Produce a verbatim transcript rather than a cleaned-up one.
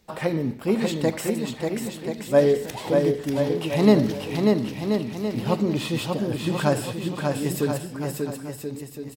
keinen Predigtext, weil, weil die kennen, kennen, kennen, die Hirtengeschichte, Lukas, Lukas, ist uns, ist uns, ist uns, ist uns.